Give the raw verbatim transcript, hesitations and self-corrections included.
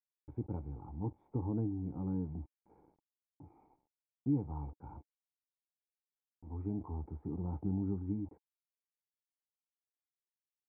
Vypravila. Moc toho není, ale je válka. Boženko, to si od vás nemůžu vzít.